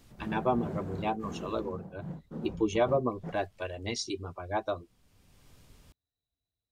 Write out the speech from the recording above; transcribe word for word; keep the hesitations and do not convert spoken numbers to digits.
Anàvem a remullar-nos a la gorga i pujàvem al prat perenníssim apagat al